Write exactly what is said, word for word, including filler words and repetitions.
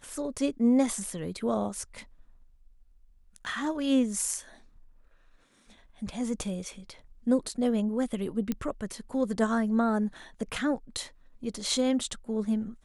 thought it necessary to ask, "How is—" and hesitated, not knowing whether it would be proper to call the dying man the Count, yet ashamed to call him